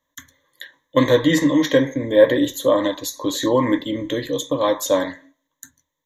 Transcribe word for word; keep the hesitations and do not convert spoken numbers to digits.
Unter diesen Umständen werde ich zu einer Diskussion mit ihm durchaus bereit sein.